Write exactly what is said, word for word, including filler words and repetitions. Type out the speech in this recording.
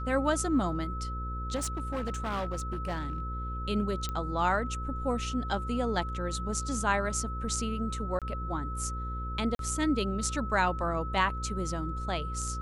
There was a moment, just before the trial was begun, in which a large proportion of the electors was desirous of proceeding to work at once, and of sending Mister Browborough back to his own place.